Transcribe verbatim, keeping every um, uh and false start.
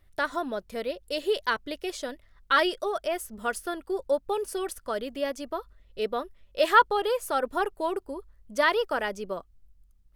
ତାହା ମଧ୍ୟରେ ଏହି ଆପ୍ଲିକେସନ୍ ଆଇଓଏସ୍ ଭର୍ସନକୁ ଓପନ୍ ସୋର୍ସ କରିଦିଆଯିବ ଏବଂ ଏହାପରେ ସର୍ଭର୍ କୋଡ୍‌କୁ ଜାରି କରାଯିବ ।